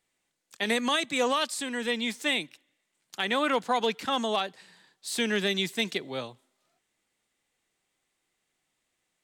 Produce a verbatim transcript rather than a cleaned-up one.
And it might be a lot sooner than you think. I know it'll probably come a lot sooner than you think it will.